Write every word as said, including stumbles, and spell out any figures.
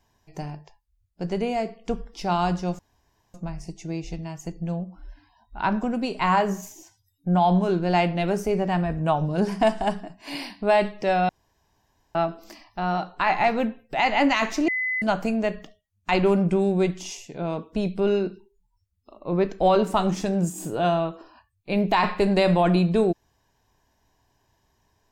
that. But the day I took charge of my situation, I said, no, I'm going to be as normal. Well, I'd never say that I'm abnormal, but uh, uh, uh, I, I would, and, and actually nothing that I don't do which uh, people with all functions uh, intact in their body do.